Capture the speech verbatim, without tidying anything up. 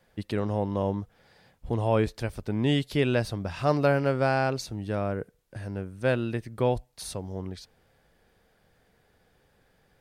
viker hon honom. Hon har ju träffat en ny kille som behandlar henne väl, som gör henne väldigt gott, som hon liksom...